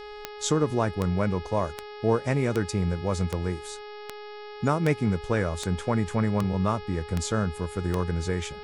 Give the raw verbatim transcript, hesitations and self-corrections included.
Sort of like when Wendell Clark, or any other team that wasn't the Leafs. Not making the playoffs in twenty twenty-one will not be a concern for, for the organization.